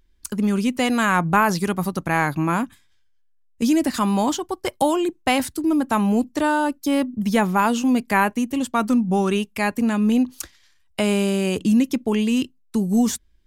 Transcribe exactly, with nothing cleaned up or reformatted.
δημιουργείται ένα μπάζ γύρω από αυτό το πράγμα, γίνεται χαμός, οπότε όλοι πέφτουμε με τα μούτρα και διαβάζουμε κάτι ή τέλος πάντων μπορεί κάτι να μην ε, είναι και πολύ του γούστου